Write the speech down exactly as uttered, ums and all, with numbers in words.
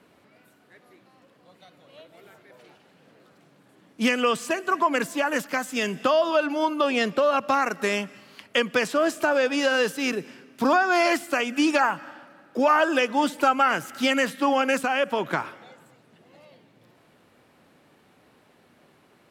Y en los centros comerciales casi en todo el mundo y en toda parte empezó esta bebida a decir: pruebe esta y diga cuál le gusta más. ¿Quién estuvo en esa época?